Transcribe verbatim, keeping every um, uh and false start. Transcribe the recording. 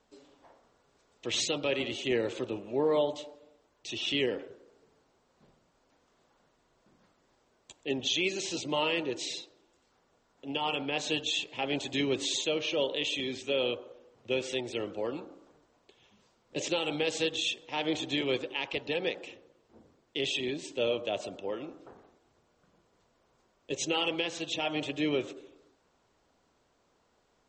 for somebody to hear, for the world to hear. In Jesus' mind, it's not a message having to do with social issues, though those things are important. It's not a message having to do with academic issues, though that's important. It's not a message having to do with